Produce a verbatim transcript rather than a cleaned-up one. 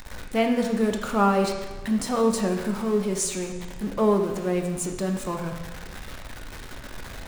Then little Gerda cried and told her her whole history and all that the ravens had done for her.